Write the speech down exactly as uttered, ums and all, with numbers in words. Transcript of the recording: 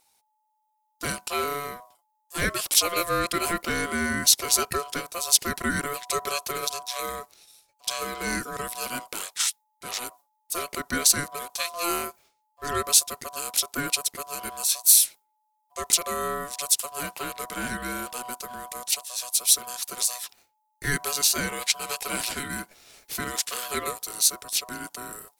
Tak já bych převlevuju tu hotelu skrze content a zase projdu to bratr z něčeho díly úrovně Rampage. Takže za to padesát minut týdně budeme se to plně přetáčet plně na měsíc. Dopředu vždycky v nějaké dobré hudě, dejme tomu do tři tisíce v silných trzích. I bez se ročné metrách, filmovky nebylo, to zase potřebili to